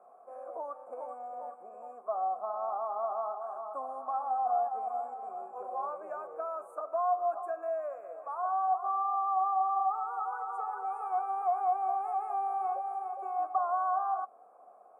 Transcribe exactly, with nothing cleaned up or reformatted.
उठे भी वहाँ तुम्हारे लिए। मुआविया का सबा वो चले बाबो चले के बाद